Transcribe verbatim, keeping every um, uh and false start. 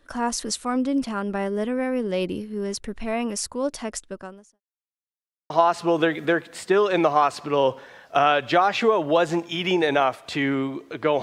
class was formed in town by a literary lady who is preparing a school textbook on the subject. Hospital, they're, they're still in the hospital. Uh, Joshua wasn't eating enough to go